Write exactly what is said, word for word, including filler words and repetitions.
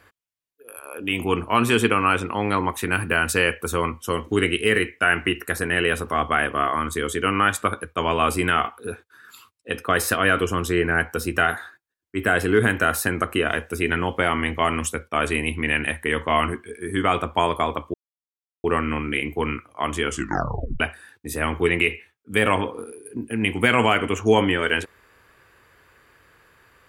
niin kuin ansiosidonnaisen ongelmaksi nähdään se, että se on, se on kuitenkin erittäin pitkä se neljäsataa päivää ansiosidonnaista, että tavallaan siinä, että kai se ajatus on siinä, että sitä pitäisi lyhentää sen takia, että siinä nopeammin kannustettaisiin ihminen ehkä, joka on hy- hyvältä palkalta pudonnut niin kuin ansiosidonnaiselle, niin se on kuitenkin vero, niin kuin verovaikutus huomioiden